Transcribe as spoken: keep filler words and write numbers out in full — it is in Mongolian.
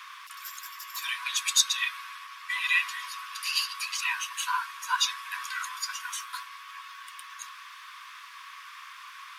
Тэр ингэж бичжээ. Би ирээдүйн сэтгэлийн ялтлаа цаашид амьдрах үзэл болох.